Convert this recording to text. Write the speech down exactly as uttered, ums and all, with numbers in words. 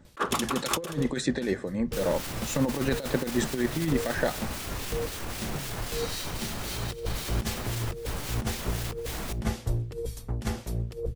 Le piattaforme di questi telefoni, però, sono progettate per dispositivi di fascia A.